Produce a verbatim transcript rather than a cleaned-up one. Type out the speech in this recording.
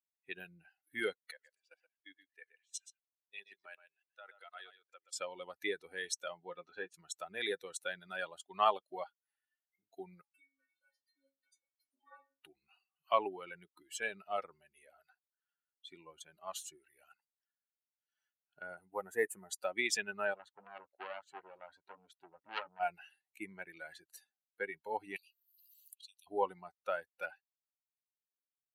heidän hyökkäyksensä yhteydessä. Ensimmäinen tarkkaan ajoitettavissa oleva tieto heistä on vuodelta seitsemänsataaneljätoista ennen ajanlaskun alkua, kun alueelle nykyiseen Armeniaan, silloiseen Assyriaan. Vuonna seitsemänsataaviisi ennen ajanlaskun alkua assyrialaiset onnistuivat lyömään kimmeriläiset perin pohjin siitä huolimatta, että